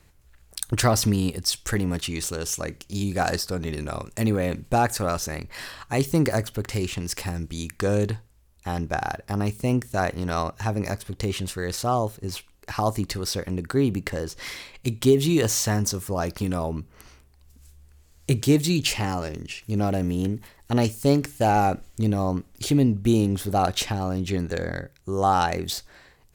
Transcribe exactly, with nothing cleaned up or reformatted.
trust me, it's pretty much useless. Like, you guys don't need to know. Anyway, back to what I was saying. I think expectations can be good and bad. And I think that, you know, having expectations for yourself is healthy to a certain degree, because it gives you a sense of, like, you know, it gives you challenge, you know what I mean? And I think that, you know, human beings without challenge in their lives